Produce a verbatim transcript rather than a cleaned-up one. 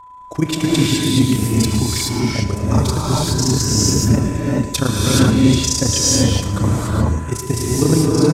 Quick strategic push and with obstacles and determination essential to overcome. It's this willingness